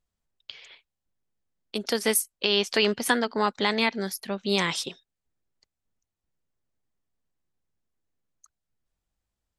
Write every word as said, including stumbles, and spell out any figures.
Entonces, eh, estoy empezando como a planear nuestro viaje.